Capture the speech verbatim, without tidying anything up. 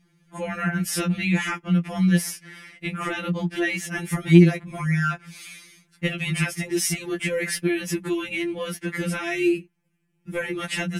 corner, and suddenly you happen upon this incredible place. And for me, like Moria, it'll be interesting to see what your experience of going in was, because I very much had the